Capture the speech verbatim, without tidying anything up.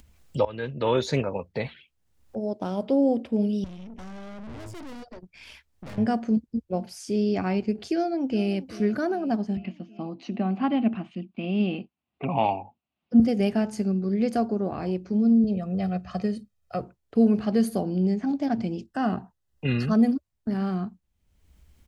너는? 너 생각 어때? 어, 나도 동의해. 사실은 양가 부모님 없이 아이를 키우는 게 불가능하다고 생각했었어. 주변 사례를 봤을 때. 어, 근데 내가 지금 물리적으로 아예 부모님 영향을 받을, 수- 아, 도움을 받을 수 없는 상태가 되니까 음, 가능한 거야.